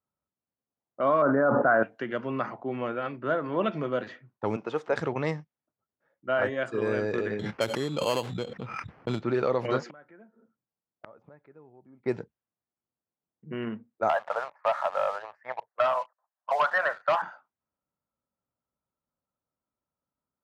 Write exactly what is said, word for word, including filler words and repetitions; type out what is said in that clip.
اه، اللي هي بتاعة جابوا لنا حكومة ده، ب باقول لك مبرشم. طب أنت شُفت آخر أغنية؟ لأ، بتاعة إيه آخر أغنية بتقول إيه؟ بتاعة إيه القرف ده؟ اللي بتقول إيه القرف هو ده؟ اسمها كده؟ آه، اسمها كده وهو بيقول كده. إمم. لأ، أنت لازم تسمعها، ده لازم تسيبه. لأ، هو دينيس صح؟